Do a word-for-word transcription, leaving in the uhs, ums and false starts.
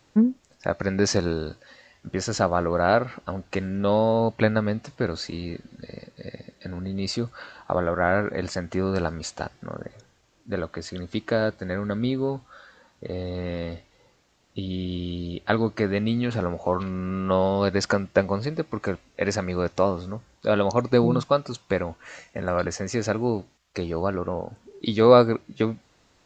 Mm. O sea, aprendes el, empiezas a valorar, aunque no plenamente, pero sí eh, eh, en un inicio, a valorar el sentido de la amistad, ¿no? De, de lo que significa tener un amigo, eh, y algo que de niños a lo mejor no eres tan consciente porque eres amigo de todos, ¿no? A lo mejor de unos cuantos, pero en la adolescencia es algo que yo valoro. Y yo, yo